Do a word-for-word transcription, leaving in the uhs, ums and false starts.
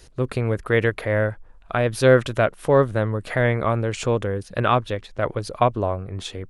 Looking with greater care, I observed that four of them were carrying on their shoulders an object that was oblong in shape.